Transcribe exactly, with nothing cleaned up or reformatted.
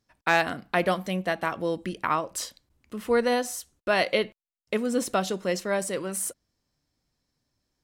Um, I don't think that that will be out before this, but it it was a special place for us. It was